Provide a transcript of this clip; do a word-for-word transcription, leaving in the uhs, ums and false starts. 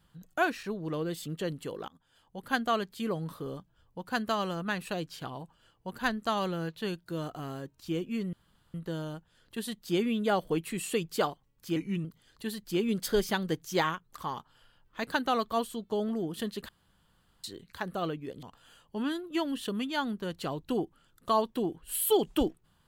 二十五楼的行政酒廊，我看到了基隆河，我看到了麦帅桥，我看到了这个呃捷运的，就是捷运要回去睡觉，捷运就是捷运车厢的家，哈，还看到了高速公路，甚至看只看到了远。我们用什么样的角度、高度、速度